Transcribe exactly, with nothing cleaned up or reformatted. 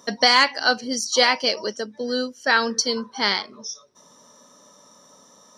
the back of his jacket with a blue fountain pen.